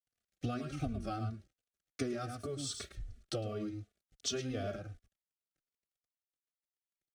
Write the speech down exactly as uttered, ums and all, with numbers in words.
Blaen Rhonddan, Gaeaf Gwsg, doi, Dreier.